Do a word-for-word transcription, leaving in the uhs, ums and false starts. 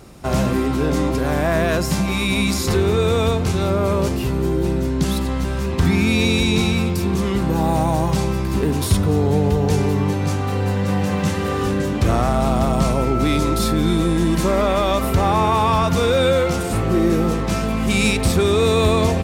Silent as he stood accused, beaten, mocked, and scorned, bowing to the Father's will, he took